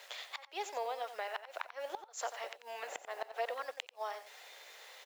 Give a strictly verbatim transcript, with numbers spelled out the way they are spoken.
happiest moment of my life I have a lot of happy moments in my life I don't want to pick one